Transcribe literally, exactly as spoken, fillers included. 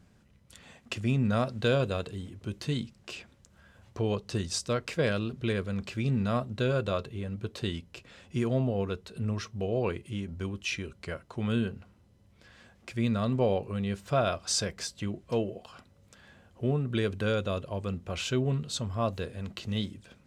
Kvinna dödad i butik. På tisdag kväll blev en kvinna dödad i en butik i området Norsborg i Botkyrka kommun. Kvinnan var ungefär sextio år. Hon blev dödad av en person som hade en kniv.